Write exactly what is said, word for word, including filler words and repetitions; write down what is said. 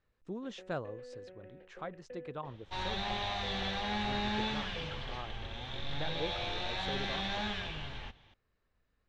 Foolish fellow, says Wendy, tried to stick it on with so hard. He did not. Ah, that woke me, I sewed it on.